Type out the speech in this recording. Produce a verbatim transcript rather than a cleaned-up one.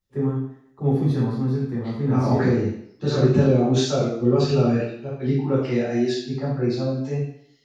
tema, cómo funciona más o menos el tema Ah, ok. financiero. Entonces ahorita le va a gustar. Vuélvasela a ver la película que ahí explican precisamente